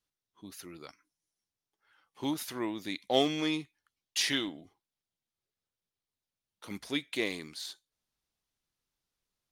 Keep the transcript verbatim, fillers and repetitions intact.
who threw them? Who threw the only two complete games